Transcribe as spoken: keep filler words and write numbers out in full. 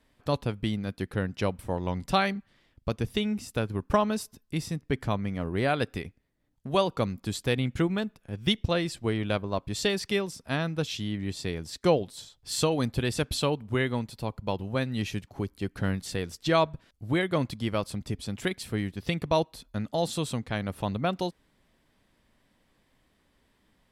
not have been at your current job for a long time, but the things that were promised isn't becoming a reality. Welcome to Steady Improvement, the place where you level up your sales skills and achieve your sales goals. So in today's episode, we're going to talk about when you should quit your current sales job. We're going to give out some tips and tricks for you to think about, and also some kind of fundamentals.